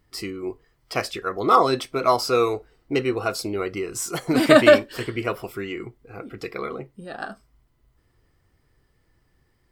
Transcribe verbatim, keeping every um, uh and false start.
to test your herbal knowledge, but also maybe we'll have some new ideas that could be that could be helpful for you, uh, particularly. Yeah.